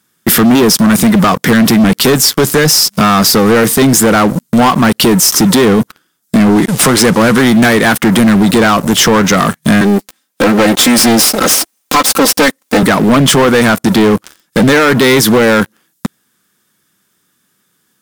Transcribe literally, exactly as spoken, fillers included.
for me is when I think about parenting my kids with this. Uh, so there are things that I want my kids to do. You know, we, for example, every night after dinner, we get out the chore jar, and everybody chooses a popsicle stick. They've got one chore they have to do. And there are days where